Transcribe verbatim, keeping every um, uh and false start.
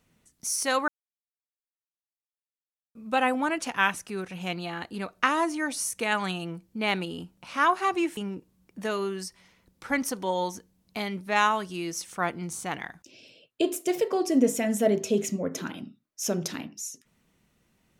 so, but I wanted to ask you, Eugenia, you know, as you're scaling Nemi, how have you seen those principles and values front and center? It's difficult in the sense that it takes more time sometimes.